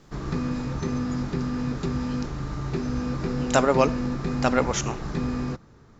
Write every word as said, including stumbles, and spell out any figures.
তারপরে বল, তারপরে প্রশ্ন।